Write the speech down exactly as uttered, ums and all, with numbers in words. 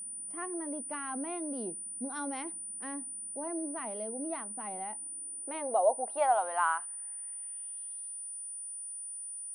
ช่างนาฬิกาแม่งดิมึงเอาไหมอ่ะกูให้มึงใส่เลยกูไม่อยากใส่แล้วแม่งบอกว่ากูเครียดตลอดเวลา